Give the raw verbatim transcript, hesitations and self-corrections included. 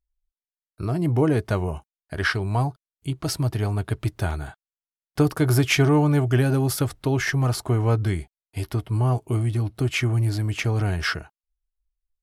Но не более того, — решил Мал и посмотрел на капитана. Тот, как зачарованный, вглядывался в толщу морской воды, и тут Мал увидел то, чего не замечал раньше.